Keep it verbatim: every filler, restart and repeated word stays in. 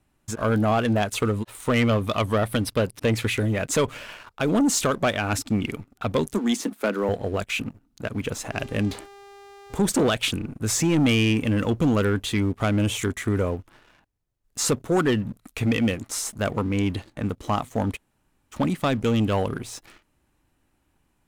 are not in that sort of frame of, of reference, but thanks for sharing that. So I want to start by asking you about the recent federal election that we just had. And post-election, the C M A, in an open letter to Prime Minister Trudeau, supported commitments that were made in the platform, twenty-five billion dollars